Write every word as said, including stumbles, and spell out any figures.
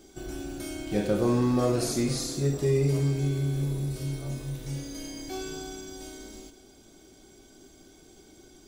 Yatavam avasisyate.